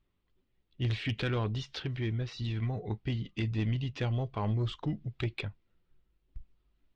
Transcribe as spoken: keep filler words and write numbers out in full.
Il fut alors distribué massivement aux pays aidés militairement par Moscou ou Pékin.